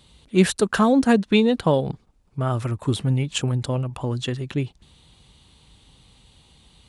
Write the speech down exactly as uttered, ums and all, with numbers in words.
If the Count had been at home, Mavra Kuzminic went on apologetically.